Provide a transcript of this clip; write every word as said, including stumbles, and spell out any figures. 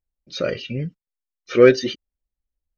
Zeichen freut sich